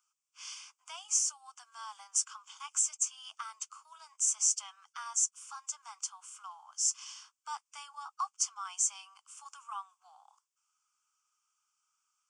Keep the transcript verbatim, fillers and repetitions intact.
They saw the Merlin's complexity and coolant system as fundamental flaws, but they were optimizing for the wrong war.